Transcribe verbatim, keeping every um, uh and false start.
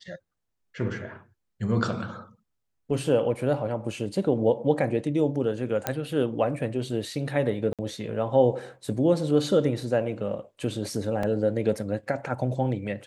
是不是呀？有没有可能？不是，我觉得好像不是这个我，我感觉第六部的这个它就是完全就是新开的一个东西，然后只不过是说设定是在那个就是死神来了的那个整个大大框框里面，